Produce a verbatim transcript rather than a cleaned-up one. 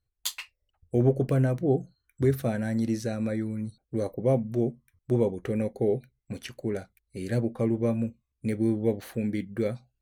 Obukupa nabwo bwefaanaanyiriza amayuuni lwakuba bwo buba butonoko mu kikula era bukalubamu ne bwe buba bufumbiddwa